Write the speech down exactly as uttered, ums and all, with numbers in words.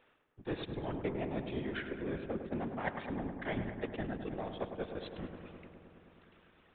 This bonding energy usually results in a maximum kinetic energy loss of the system.